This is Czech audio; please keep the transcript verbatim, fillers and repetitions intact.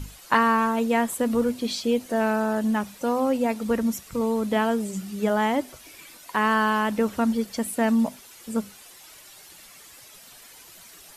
a já se budu těšit na to, jak budeme spolu dál sdílet a doufám, že časem